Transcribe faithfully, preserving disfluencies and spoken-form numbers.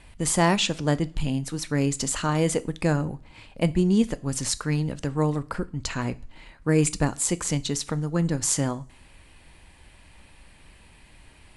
The sash of leaded panes was raised as high as it would go, and beneath it was a screen of the roller curtain type, raised about six inches from the window sill.